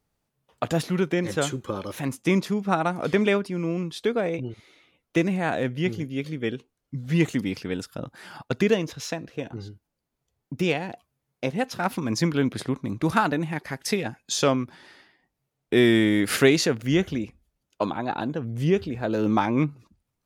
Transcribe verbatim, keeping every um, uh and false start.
Og der slutter den ja, så. Fandt, det er en two-parter, og dem laver de jo nogle stykker af. Mm. Denne her er virkelig, mm. virkelig vel, virkelig, virkelig velskrevet. Og det, der er interessant her, mm. det er, at her træffer man simpelthen en beslutning. Du har den her karakter, som øh, Fraser virkelig, og mange andre virkelig har lavet mange